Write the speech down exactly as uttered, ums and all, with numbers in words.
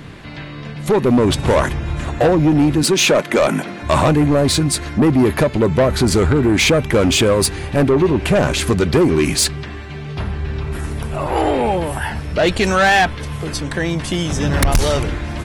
For the most part, all you need is a shotgun, a hunting license, maybe a couple of boxes of Herder's shotgun shells, and a little cash for the dailies. Oh, bacon wrapped. Put some cream cheese in there. I love it.